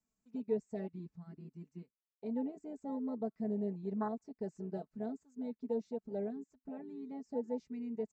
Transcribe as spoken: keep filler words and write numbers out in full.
ilgi gösterdiği ifade edildi. Endonezya Savunma Bakanı'nın yirmi altı Kasım'da Fransız mevkidaşı Florence Parly ile sözleşmenin detaylarını